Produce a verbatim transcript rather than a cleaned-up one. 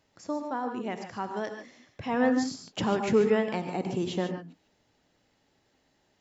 So far we have covered parents, child, children and education.